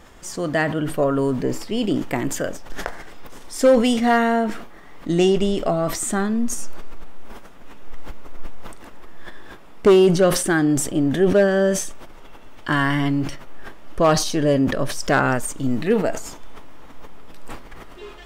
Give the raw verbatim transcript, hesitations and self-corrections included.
So that will follow this reading, Cancers. So we have Lady of Suns, Page of Suns in reverse, and Postulant of Stars in reverse.